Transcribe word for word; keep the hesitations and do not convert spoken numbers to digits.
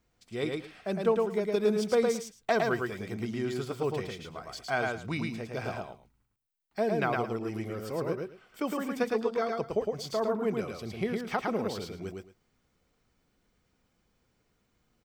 And don't forget that in space, everything can be used as a flotation device, as we take the helm. And now that we're leaving Earth's orbit, feel free to take a look out the port and starboard windows, and here's Captain Orson with